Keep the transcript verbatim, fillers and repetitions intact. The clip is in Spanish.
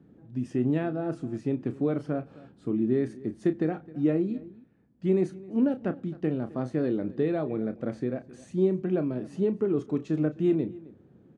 diseñada, suficiente fuerza, solidez, etcétera, y ahí tienes una tapita en la fascia delantera o en la trasera, siempre, la, siempre los coches la tienen.